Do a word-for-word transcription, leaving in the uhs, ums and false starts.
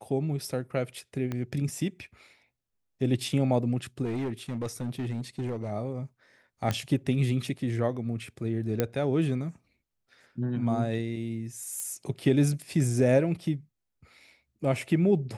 como o StarCraft teve princípio. Ele tinha um modo multiplayer, tinha bastante gente que jogava. Acho que tem gente que joga o multiplayer dele até hoje, né? Uhum. Mas o que eles fizeram que eu acho que mudou